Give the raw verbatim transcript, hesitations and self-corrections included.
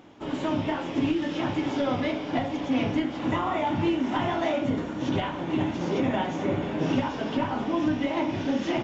Some custody, the captain saw me, hesitated, now I have been violated. Captain, here I say, the captain has won the day, the